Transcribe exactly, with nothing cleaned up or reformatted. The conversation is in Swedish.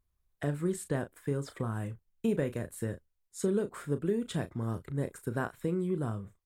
Every step feels fly. eBay gets it. So look for the blue check mark next to that thing you love.